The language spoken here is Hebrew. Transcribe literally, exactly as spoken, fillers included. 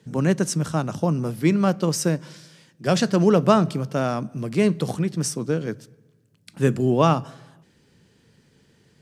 בונה את עצמך, נכון, מבין מה אתה עושה. גם שאתה מול הבנק, אם אתה מגיע עם תוכנית מסודרת וברורה,